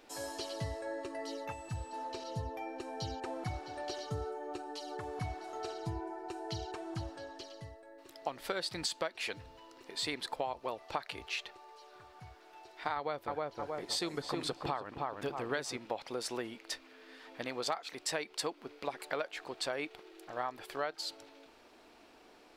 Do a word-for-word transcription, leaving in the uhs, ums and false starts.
On first inspection, it seems quite well packaged. However, However it soon becomes soon apparent, apparent that the resin bottle has leaked, and it was actually taped up with black electrical tape around the threads.